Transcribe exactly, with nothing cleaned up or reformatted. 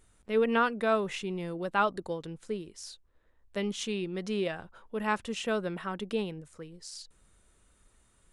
They would not go, she knew, without the golden fleece. Then she, Medea, would have to show them how to gain the fleece.